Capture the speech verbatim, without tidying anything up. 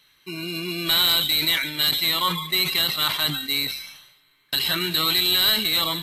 ما بنعمة ربك فحدث. الحمد لله رب